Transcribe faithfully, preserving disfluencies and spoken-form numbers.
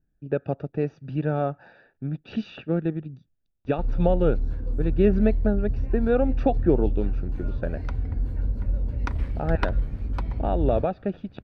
de patates, bira, müthiş böyle bir yatmalı. Böyle gezmek mezmek istemiyorum. Çok yoruldum çünkü bu sene. Aynen. Vallahi başka hiç